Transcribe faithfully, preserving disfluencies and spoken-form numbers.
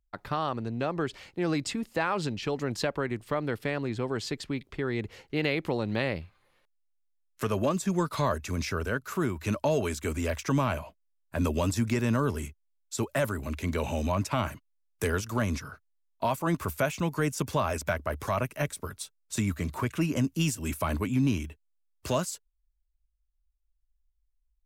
dot com. And the numbers, nearly two thousand children separated from their families over a six-week period in April and May. For the ones who work hard to ensure their crew can always go the extra mile, and the ones who get in early so everyone can go home on time, there's Grainger, offering professional-grade supplies backed by product experts so you can quickly and easily find what you need. Plus,